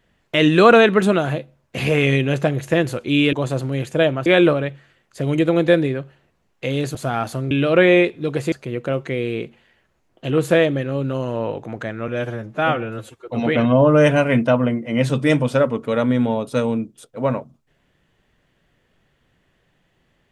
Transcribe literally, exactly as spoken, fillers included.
El lore del personaje eh, no es tan extenso y hay cosas muy extremas. Y el lore, según yo tengo entendido, es, o sea, son lore, lo que sí es que yo creo que el U C M no, no, como que no le es rentable, no sé qué Como que opinan. no le era rentable en, en esos tiempos, ¿será? Porque ahora mismo, o sea, un- bueno,